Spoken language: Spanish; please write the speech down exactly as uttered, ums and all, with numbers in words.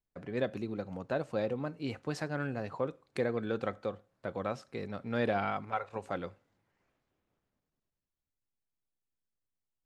La primera película como tal fue Iron Man y después sacaron la de Hulk, que era con el otro actor. ¿Te acordás? Que no, no era Mark Ruffalo.